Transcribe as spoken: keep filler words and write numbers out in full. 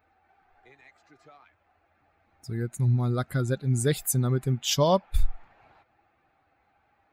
So, jetzt nochmal Lacazette im sechzehner mit dem Chop.